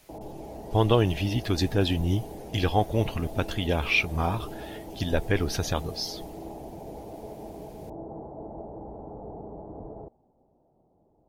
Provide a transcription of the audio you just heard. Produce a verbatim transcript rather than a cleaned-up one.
Pendant une visite aux États-Unis, il rencontre le patriarche Marr qui l'appelle au sacerdoce.